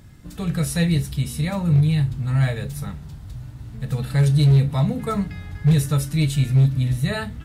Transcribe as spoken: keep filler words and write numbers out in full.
Только советские сериалы мне нравятся. Это вот «Хождение по мукам», «Место встречи изменить нельзя»,